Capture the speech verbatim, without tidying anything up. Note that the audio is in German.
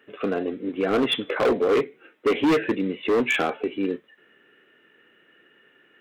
von einem indianischen Cowboy, der hier für die Mission Schafe hielt.